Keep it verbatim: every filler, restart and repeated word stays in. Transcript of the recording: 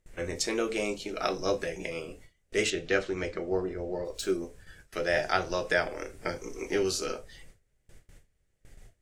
a Nintendo GameCube. I love that game. They should definitely make a Wario World two for that. I love that one. It was a